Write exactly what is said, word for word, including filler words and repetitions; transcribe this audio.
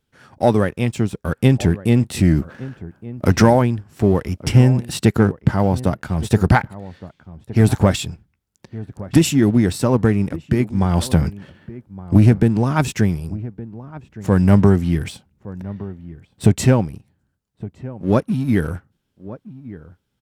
All the right answers are entered right into answers are entered a drawing for a ten sticker Powwows dot com sticker pack. Here's the question. This year we are celebrating a big milestone. We have been live streaming for a number of years. So tell me, what year